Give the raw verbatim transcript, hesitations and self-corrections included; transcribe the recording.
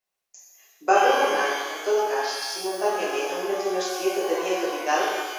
Va haver d'anar, en tot cas, simultàniament a una dinastia que tenia capital